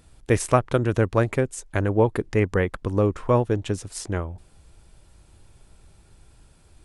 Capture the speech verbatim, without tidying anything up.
They slept under their blankets and awoke at daybreak below twelve inches of snow.